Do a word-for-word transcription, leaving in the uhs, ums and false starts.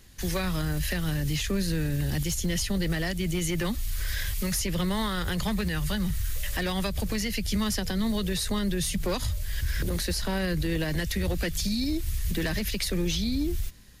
pouvoir faire des choses à destination des malades et des aidants. Donc c'est vraiment un, un grand bonheur, vraiment. Alors on va proposer effectivement un certain nombre de soins de support. Donc ce sera de la naturopathie, de la réflexologie,